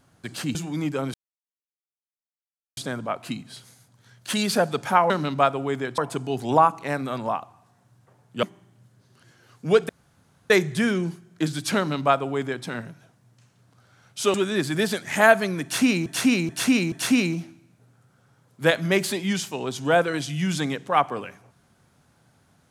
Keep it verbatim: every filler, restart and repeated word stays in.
the key. Here's what we need to understand about keys. Keys have the power, determined by the way they're to both lock and unlock. Yep. What they do is determined by the way they're turned. So what it is, it isn't having the key, key, key, key that makes it useful. It's rather it's using it properly.